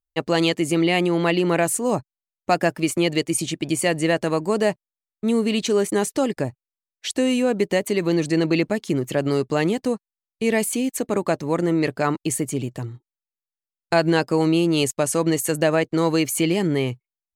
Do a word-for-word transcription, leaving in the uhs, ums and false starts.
планеты Земля неумолимо росло, пока к весне две тысячи пятьдесят девятого года не увеличилось настолько, что ее обитатели вынуждены были покинуть родную планету и рассеяться по рукотворным миркам и сателлитам. Однако умение и способность создавать новые вселенные